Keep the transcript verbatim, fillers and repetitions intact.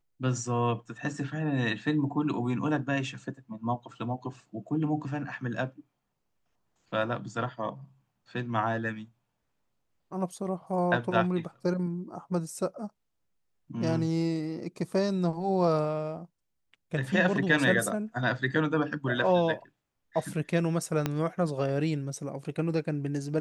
بالظبط، تحس فعلا الفيلم كله وبينقلك بقى يشفتك من موقف لموقف، وكل موقف فعلا أحمل قبله. فلا بصراحة فيلم عالمي. انا بصراحة طول أبدع عمري فيه. بحترم احمد السقا. امم يعني كفاية ان هو كان في كفاية برضه أفريكانو يا جدع، مسلسل. أنا أفريكانو ده بحبه لله في لله اه، كده. افريكانو مثلا من واحنا صغيرين، مثلا افريكانو ده كان بالنسبة